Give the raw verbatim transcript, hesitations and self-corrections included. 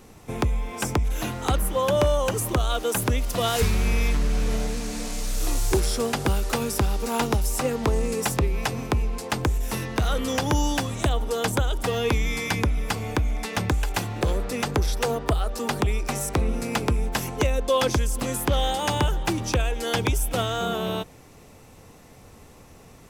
от слов сладостных твоих. Ушел покой, забрала все мысли, тону я в глазах твоих. Но ты ушла, потухли искры, нет больше смысла, печальна весна.